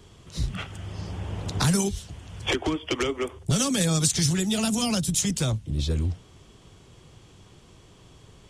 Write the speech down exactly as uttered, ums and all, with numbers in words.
Allô ? C'est quoi cette blague là ? Non non mais euh, parce que je voulais venir la voir là tout de suite là. Il est jaloux.